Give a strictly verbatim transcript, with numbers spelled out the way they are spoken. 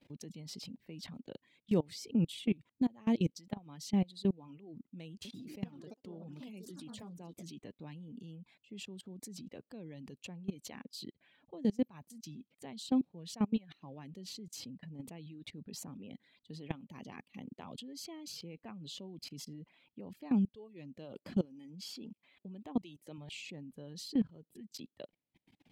这件事情非常的有兴趣。那大家也知道嘛，现在就是网络媒体非常的多，我们可以自己创造自己的短影音，去输出自己的个人的专业价值，或者是把自己在生活上面好玩的事情可能在 YouTube 上面就是让大家看到。就是现在斜杠的收入其实有非常多元的可能性，我们到底怎么选择适合自己的？